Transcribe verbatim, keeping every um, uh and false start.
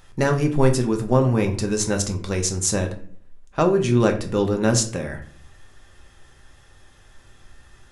Now he pointed with one wing to this nesting place and said, "How would you like to build a nest there?"